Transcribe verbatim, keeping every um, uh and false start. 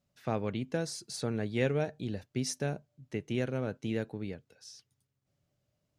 Favoritas son la hierba y las pista de tierra batida cubiertas.